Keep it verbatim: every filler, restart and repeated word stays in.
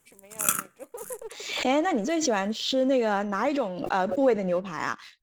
什么样的那种。哎，那你最喜欢吃那个哪一种呃部位的牛排啊？